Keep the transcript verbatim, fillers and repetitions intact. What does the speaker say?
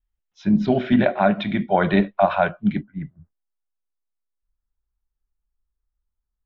sind so viele alte Gebäude erhalten geblieben.